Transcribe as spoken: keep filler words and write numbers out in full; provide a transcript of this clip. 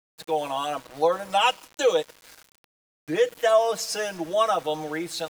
going on. I'm learning not to do it. Did thou send one of them recently?